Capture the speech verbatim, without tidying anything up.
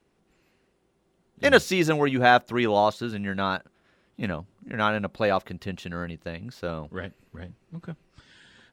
In a season where you have three losses and you're not, you know, you're not in a playoff contention or anything. So right, right, okay.